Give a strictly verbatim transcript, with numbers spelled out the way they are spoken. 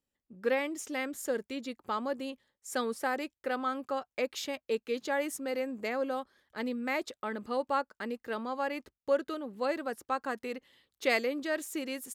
grand slam सर्ती जिखपामदीं संवसारीक क्रमांक एकशें एकेचाळीस मेरेन देंवलो आनी मॅच अणभवपाक आनी क्रमवारींत परतून वयर वचपाखातीर चॅलेंजर सिरीज